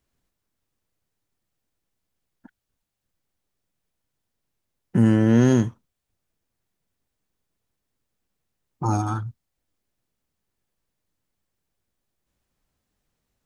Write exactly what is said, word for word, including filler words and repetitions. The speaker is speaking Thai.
อืมอ่า